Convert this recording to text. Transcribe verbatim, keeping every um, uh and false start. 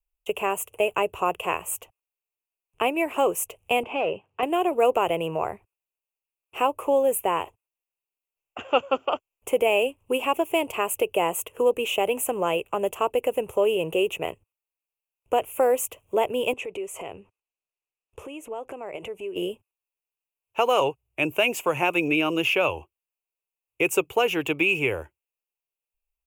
Jacast A I Podcast. I'm your host, and hey, I'm not a robot anymore. How cool is that? Today, we have a fantastic guest who will be shedding some light on the topic of employee engagement. But first, let me introduce him. Please welcome our interviewee. Hello, and thanks for having me on the show. It's a pleasure to be here.